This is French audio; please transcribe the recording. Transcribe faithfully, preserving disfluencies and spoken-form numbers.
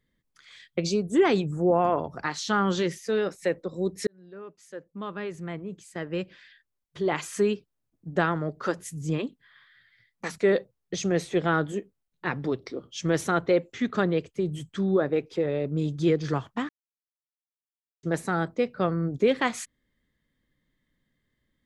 Fait que j'ai dû à y voir, à changer ça, cette routine-là, puis cette mauvaise manie qui s'avait placée dans mon quotidien, parce que je me suis rendue à bout, là. Je me sentais plus connectée du tout avec euh, mes guides, je leur parle. Je me sentais comme déracinée.